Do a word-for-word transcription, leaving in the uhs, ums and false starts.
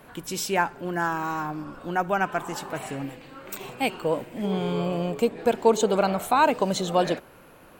che ci sia una, una buona partecipazione. Ecco, mh, che percorso dovranno fare, come si svolge?